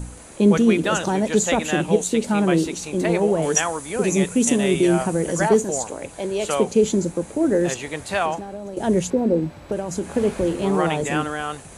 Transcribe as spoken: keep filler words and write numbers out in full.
Indeed, as climate disruption hits the economy in real ways, it is increasingly being covered as a business story. And the expectations of reporters is not only understanding, but also critically analyzing